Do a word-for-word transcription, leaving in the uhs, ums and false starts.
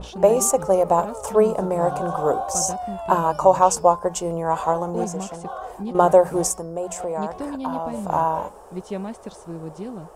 Basically about three American groups. Uh, Kohlhaas Walker Junior, a Harlem musician, Mother, who's the matriarch of uh,